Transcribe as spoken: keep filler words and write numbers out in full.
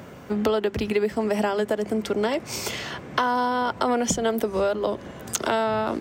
Bylo dobrý, kdybychom vyhráli tady ten turnaj a, a ono se nám to povedlo. A